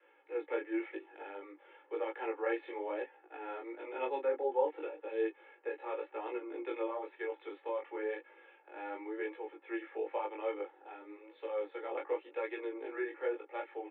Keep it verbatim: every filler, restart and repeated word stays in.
They just played beautifully um, without kind of racing away. Um, and, and I thought they bowled well today. They they tied us down and, and didn't allow us to get off to a start where um, we went off at three, four, five and over. Um, so, so a guy like Rocky dug in and, and really created the platform.